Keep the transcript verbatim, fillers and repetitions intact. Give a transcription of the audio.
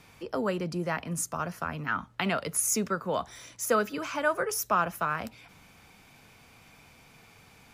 a way to do that in Spotify now. I know, it's super cool. So if you head over to Spotify